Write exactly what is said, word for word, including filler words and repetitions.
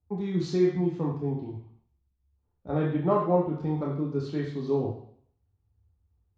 You saved me from thinking, and I did not want to think until this race was over.